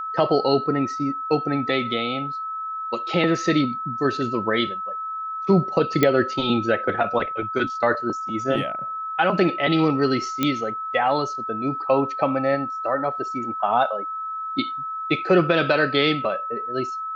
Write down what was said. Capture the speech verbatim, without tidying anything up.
couple opening se- opening day games, but Kansas City versus the Ravens, like two put together teams that could have like a good start to the season. Yeah. I don't think anyone really sees like Dallas with the new coach coming in, starting off the season hot. Like it, it could have been a better game, but at least